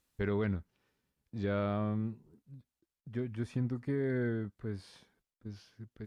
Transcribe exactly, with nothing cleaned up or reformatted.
Pero bueno, ya mm, yo, yo siento que pues, pues, pues